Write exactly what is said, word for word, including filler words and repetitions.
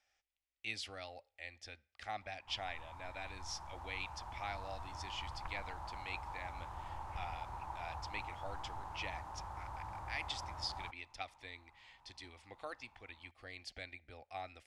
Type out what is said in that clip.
Israel and to combat China. Now that is a way to pile all these issues together to make them, uh, uh, to make it hard to reject. I, I just think this is going to be a tough thing to do. If McCarthy put a Ukraine spending bill on the